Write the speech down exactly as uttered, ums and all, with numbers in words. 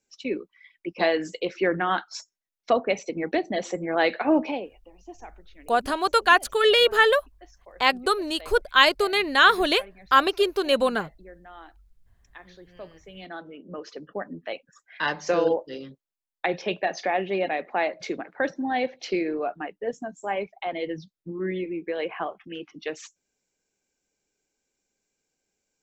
too. Because if you're not focused in your business and you're like, oh, okay, there's this opportunity. কথা মতো কাজ করলেই ভালো, একদম নিখুঁত আয়তনের না হলে আমি কিন্তু নেব না। You're not actually focusing in on the most important things. Absolutely. So I take that strategy and I apply it to my personal life, to my business life, and it has really, really helped me to just